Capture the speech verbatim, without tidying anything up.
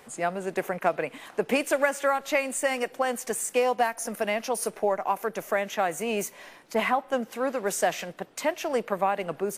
Yum is a different company. The pizza restaurant chain saying it plans to scale back some financial support offered to franchisees to help them through the recession, potentially providing a boost